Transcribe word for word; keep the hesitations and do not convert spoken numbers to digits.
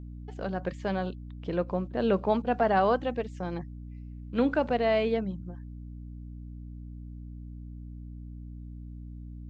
o la persona que lo compra, lo compra para otra persona, nunca para ella misma.